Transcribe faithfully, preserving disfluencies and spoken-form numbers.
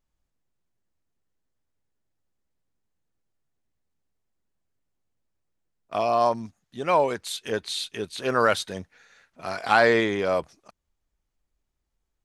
Um, you know, it's it's it's interesting. Uh, I uh,